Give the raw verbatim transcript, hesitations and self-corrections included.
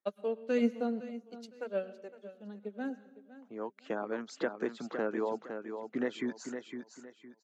Ha, soğukta insan içi kararır, depresyona girmez mi? Yok ya benim sıcakta içim kararıyor. Güneş yüz, güneş yüz, güneş yüz.